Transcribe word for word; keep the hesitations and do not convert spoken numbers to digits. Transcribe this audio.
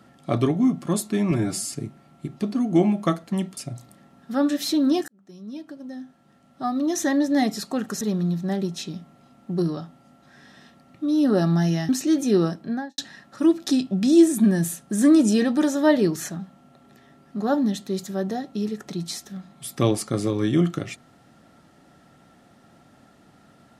а другую просто Инессой. И по-другому как-то не... Вам же все некогда и некогда. А у меня, сами знаете, сколько времени в наличии было. Милая моя, следила, наш хрупкий бизнес за неделю бы развалился. Главное, что есть вода и электричество. Устало сказала Юлька.